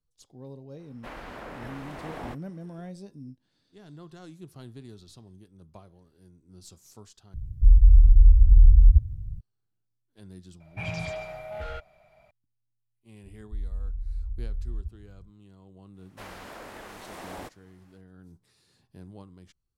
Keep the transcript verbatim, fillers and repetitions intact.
squirrel it away and and memorize it. And yeah, no doubt you can find videos of someone getting the Bible and this is the first time, and they just. And here we are. We have two or three of them. You know, one to you know, tray there, and and one to make sure.